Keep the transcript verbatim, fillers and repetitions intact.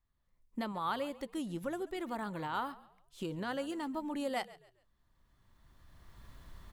நம்ம ஆலயத்துக்கு இவ்வளவு பேர் வராங்களா? என்னாலயே நம்ப முடியல.